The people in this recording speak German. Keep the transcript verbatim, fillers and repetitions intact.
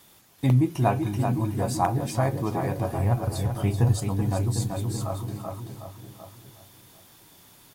Im Mittelalterlichen Universalenzeit wurde er daher als Vertreter des Nominalismus betrachtet.